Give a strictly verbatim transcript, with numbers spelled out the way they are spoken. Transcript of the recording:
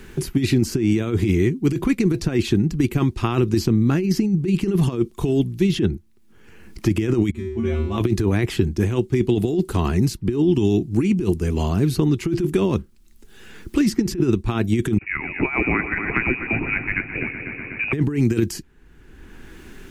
Vision C E O here with a quick invitation to become part of this amazing beacon of hope called Vision. Together we can put our love into action to help people of all kinds build or rebuild their lives on the truth of God. Please consider the part you can, remembering that it's